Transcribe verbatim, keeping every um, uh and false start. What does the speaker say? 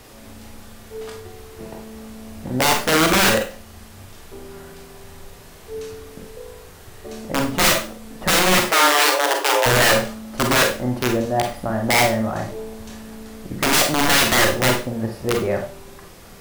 Battery and just turn your phone to get into the next line, battery line. You can let me know by liking this video.